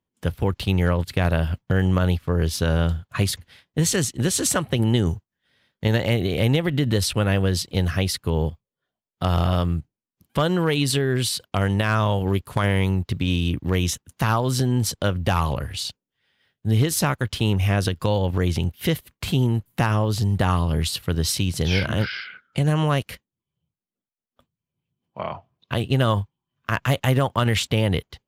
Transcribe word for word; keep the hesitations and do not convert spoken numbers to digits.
the fourteen-year-old's got to earn money for his uh, high school. This is this is something new, and I, I never did this when I was in high school. Um, fundraisers are now requiring to be raised thousands of dollars. His soccer team has a goal of raising fifteen thousand dollars for the season, and I and I'm like, wow, I you know I I don't understand it.